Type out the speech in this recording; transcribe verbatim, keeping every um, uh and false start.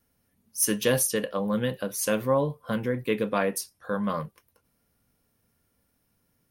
suggested a limit of several hundred gigabytes per month.